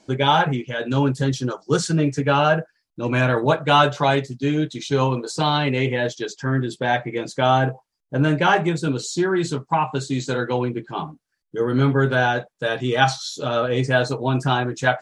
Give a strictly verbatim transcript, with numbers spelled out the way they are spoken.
to God. He had no intention of listening to God. No matter what God tried to do to show him a sign, Ahaz just turned his back against God. And then God gives him a series of prophecies that are going to come. You'll remember that that he asks uh, Ahaz at one time in chapter